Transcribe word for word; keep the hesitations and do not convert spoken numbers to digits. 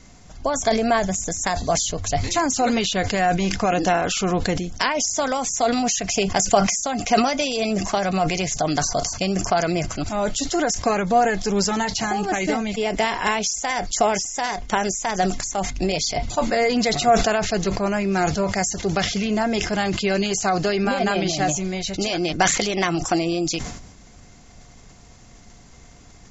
باز بعد از سیصد بار شکر. چند سال میشه که این کارت شروع کردی؟ هشت سال هفت سال میشه که از پاکستان که ماده این کار ما گرفتم در خود این کار میکنم. چطور از کاربارت روزانه چند پیدا میکنی؟ یک هشتصد چهارصد پانصد هم قصافت میشه. خب اینجا چهار طرف دکانای مردا کسی تو بخیلی نمیکنن که یعنی سودای ما نمیشه از این میشه؟ نه نه بخیلی نمیکنه اینجا.